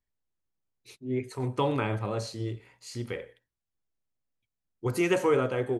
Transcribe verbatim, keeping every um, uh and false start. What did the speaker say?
你从东南跑到西西北。我之前在佛罗里达待过，